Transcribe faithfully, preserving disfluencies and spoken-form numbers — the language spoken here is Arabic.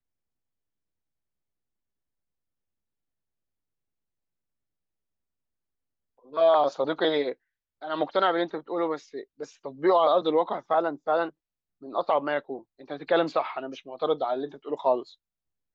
والله يا صديقي، انا مقتنع باللي انت بتقوله، بس بس تطبيقه على ارض الواقع فعلا فعلا من اصعب ما يكون. انت بتتكلم صح، انا مش معترض على اللي انت بتقوله خالص.